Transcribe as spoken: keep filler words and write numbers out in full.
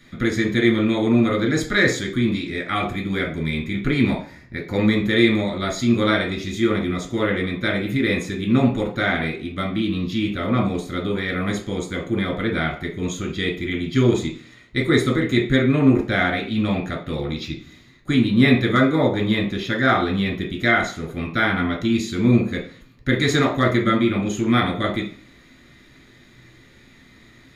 Presenteremo il nuovo numero dell'Espresso e quindi eh, altri due argomenti. Il primo, eh, commenteremo la singolare decisione di una scuola elementare di Firenze di non portare i bambini in gita a una mostra dove erano esposte alcune opere d'arte con soggetti religiosi, e questo perché per non urtare i non cattolici. Quindi niente Van Gogh, niente Chagall, niente Picasso, Fontana, Matisse, Munch, perché sennò qualche bambino musulmano, qualche